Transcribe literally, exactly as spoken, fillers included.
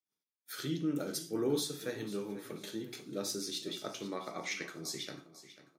Frieden als bloße Verhinderung von Krieg lasse sich durch atomare Abschreckung sichern.